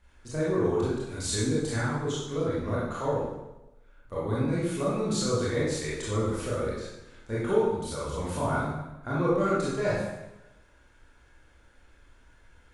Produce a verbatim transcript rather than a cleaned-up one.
They were ordered, and soon the tower was glowing like coral. But when they flung themselves against it to overthrow it, they caught themselves on fire and were burnt to death.